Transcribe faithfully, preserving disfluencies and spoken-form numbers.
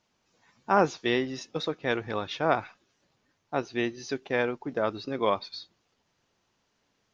Às vezes eu só quero relaxar, às vezes eu quero cuidar dos negócios.